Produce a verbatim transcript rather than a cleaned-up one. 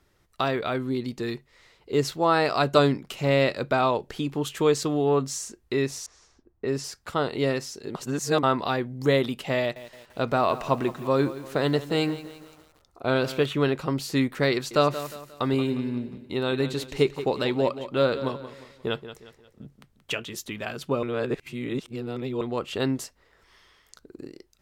I, I really do. It's why I don't care about People's Choice Awards. It's, it's kind of, yes, this time I rarely care about a public vote for anything, uh, especially when it comes to creative stuff. I mean, you know, they just pick what they watch. Uh, well, you know, judges do that as well. If you, you know, you want to watch, and